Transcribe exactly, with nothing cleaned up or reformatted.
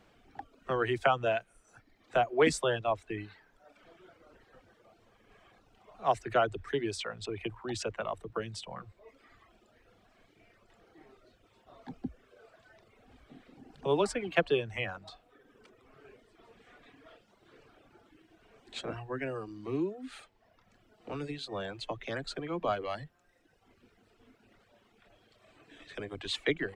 Remember, he found that that wasteland off the off the guide the previous turn, so he could reset that off the brainstorm. Well, it looks like he kept it in hand. So now we're going to remove one of these lands. Volcanic's going to go bye-bye. He's going to go Disfiguring.